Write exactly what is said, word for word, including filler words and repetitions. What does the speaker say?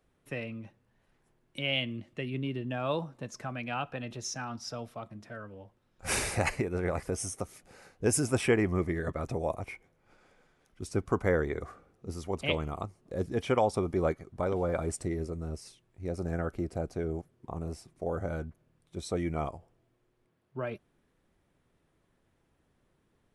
thing in that you need to know that's coming up, and it just sounds so fucking terrible. They're like, this is the this is the shitty movie you're about to watch, just to prepare you. This is what's and, going on. It, it should also be like, by the way, Ice-T is in this. He has an anarchy tattoo on his forehead, just so you know. Right.